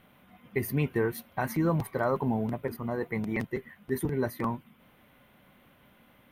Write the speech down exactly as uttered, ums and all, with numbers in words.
Smithers ha sido mostrado como una persona dependiente de su relación con St.